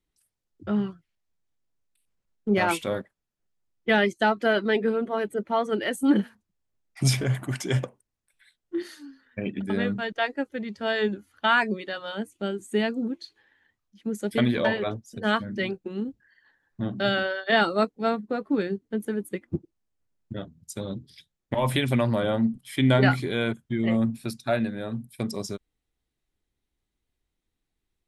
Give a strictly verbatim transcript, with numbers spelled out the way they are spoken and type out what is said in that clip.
Oh, Ja, ja, stark. ja, ich glaube, da, mein Gehirn braucht jetzt eine Pause und Essen. Sehr gut, ja. Hey, Auf jeden ideal. Fall danke für die tollen Fragen wieder mal. Es war sehr gut. Ich muss auf Fand jeden ich auch, Fall oder? Sehr stark. nachdenken. Ja, Äh, ja, war, war, war cool. Fand's sehr witzig. ja. Sehr. Machen wir auf jeden Fall nochmal, ja. Vielen Ja, Dank äh, ey. für, fürs Teilnehmen, ja. Ich fand's auch sehr